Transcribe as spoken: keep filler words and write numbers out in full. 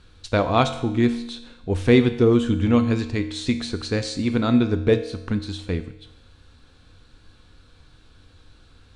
Thou asked for gifts, or favored those who do not hesitate to seek success even under the beds of princes' favorites.